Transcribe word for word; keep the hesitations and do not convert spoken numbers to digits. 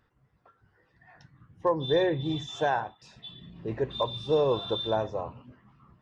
From where he sat he could observe the plaza.